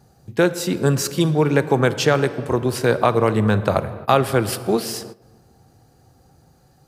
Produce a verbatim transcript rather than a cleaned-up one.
în schimburile comerciale cu produse agroalimentare. Altfel spus,